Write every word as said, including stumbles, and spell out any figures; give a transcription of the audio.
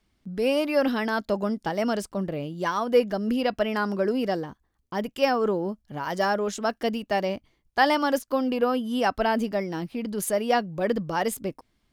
ಬೇರ್ಯೋರ್ ಹಣ ತಗೊಂಡ್ ತಲೆಮರೆಸ್ಕೊಂಡ್ರೆ ಯಾವ್ದೇ ಗಂಭೀರ ಪರಿಣಾಮಗಳೂ ಇರಲ್ಲ, ಅದ್ಕೇ ಅವ್ರು ರಾಜಾರೋಷವಾಗ್ ಕದೀತಾರೆ. ತಲೆಮರೆಸ್ಕೊಂಡಿರೋ ಈ ಅಪರಾಧಿಗಳ್ನ ಹಿಡ್ದು ಸರಿಯಾಗ್ ಬಡ್ದ್ ಬಾರಿಸ್ಬೇಕು.